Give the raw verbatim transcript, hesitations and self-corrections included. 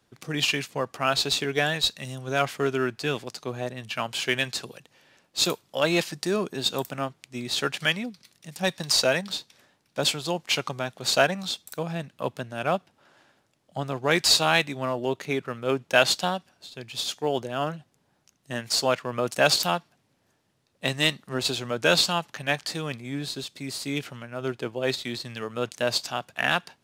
A pretty straightforward process here, guys, and without further ado, let's go ahead and jump straight into it. So all you have to do is open up the search menu and type in settings. Best result, check them back with settings. Go ahead and open that up. On the right side, you want to locate remote desktop. So just scroll down and select remote desktop. And then versus remote desktop, connect to and use this P C from another device using the remote desktop app.